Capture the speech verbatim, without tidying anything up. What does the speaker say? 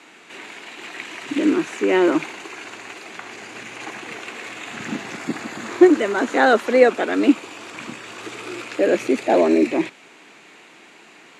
Demasiado. Demasiado frío para mí. Pero sí está bonito.